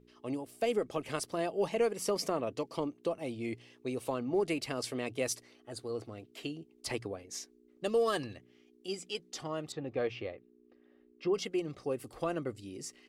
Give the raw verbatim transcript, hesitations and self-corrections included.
on your favourite podcast player, or head over to self starter dot com dot a u where you'll find more details from our guest as well as my key takeaways. Number one, is it time to negotiate? George had been employed for quite a number of years,